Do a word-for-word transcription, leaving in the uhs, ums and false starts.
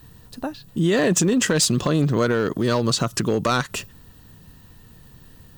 to that? Yeah, it's an interesting point whether we almost have to go back